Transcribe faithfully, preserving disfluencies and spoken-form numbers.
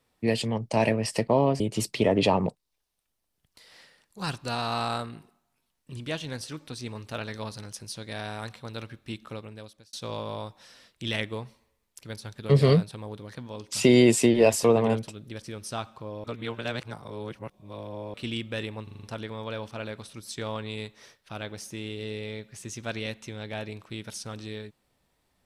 Ti piace montare queste cose? Ti ispira, diciamo. Guarda, mi piace innanzitutto sì montare le cose, nel senso che anche quando ero più piccolo prendevo spesso i Lego, che penso anche tu abbia Mhm. insomma avuto qualche volta, Sì, sì, e mi sono assolutamente. divertito, divertito un sacco. Col mio no, occhi liberi, montarli come volevo, fare le costruzioni, fare questi, questi siparietti magari in cui i personaggi